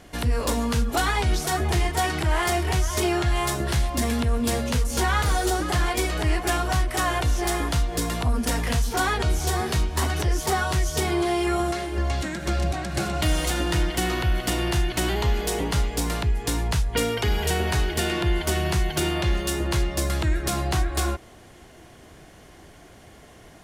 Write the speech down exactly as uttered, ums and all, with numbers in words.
Ты улыбаешься, ты такая красивая, на нем нет лица, но дарит ты провокация. Он так расслабился, а ты стала сильною.